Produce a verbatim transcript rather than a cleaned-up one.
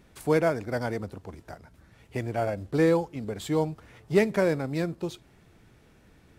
fuera del gran área metropolitana. Generará empleo, inversión y encadenamientos